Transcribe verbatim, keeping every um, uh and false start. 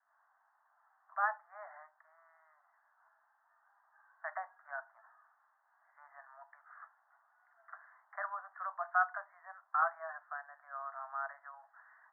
बात यह है कि अटैक किया क्यों, रीजन, मोटिव। खैर वो सब छोड़ो, बरसात का सीजन आ गया है फाइनली और हमारे जो